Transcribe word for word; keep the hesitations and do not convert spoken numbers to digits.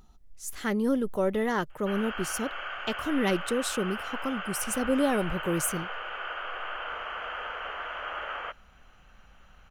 স্থানীয় লোকৰ দ্বাৰা আক্ৰমণৰ পিছত এখন ৰাজ্যৰ শ্ৰমিকসকল গুচি যাবলৈ আৰম্ভ কৰিছিল।